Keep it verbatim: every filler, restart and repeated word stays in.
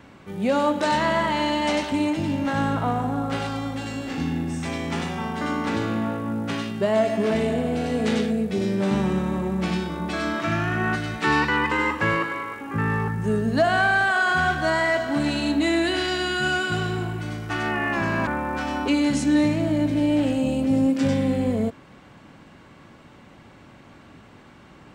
You're back in my arms, back where you belong. The love that we knew is living again.